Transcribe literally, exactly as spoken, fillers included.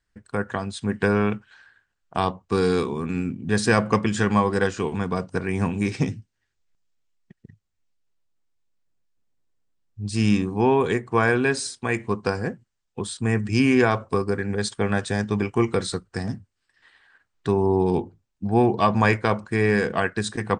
का ट्रांसमीटर। आप अ, उन जैसे आप कपिल शर्मा वगैरह शो में बात कर रही होंगी। जी, वो एक वायरलेस माइक होता है। उसमें भी आप अगर इन्वेस्ट करना चाहें तो बिल्कुल कर सकते हैं। तो वो आप माइक आपके आर्टिस्ट के